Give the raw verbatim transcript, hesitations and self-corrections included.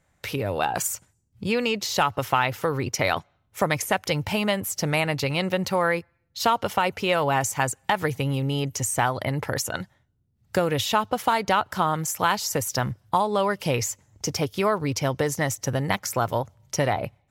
P O S. You need Shopify for retail. From accepting payments to managing inventory, Shopify P O S has everything you need to sell in person. Go to shopify.com slash system, all lowercase, to take your retail business to the next level today.